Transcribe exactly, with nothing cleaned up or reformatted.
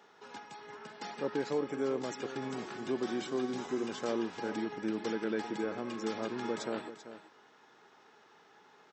په پېښور کې د ماسپښین دوه بجې شو اوریدونکو د مشال راډیو په دې یو بله ګلۍ کې بیا هم زه هارون بچا